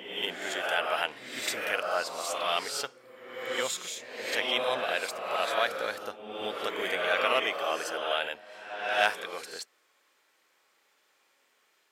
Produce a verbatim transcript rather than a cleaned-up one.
niin pysytään vähän yksinkertaisemmassa raamissa. Joskus sekin on aidosti paras vaihtoehto, mutta kuitenkin aika radikaali sellainen lähtökohtaisesti.